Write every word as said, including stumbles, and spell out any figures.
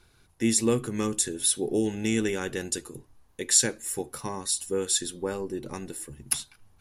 These locomotives were all nearly identical, except for cast versus welded underframes.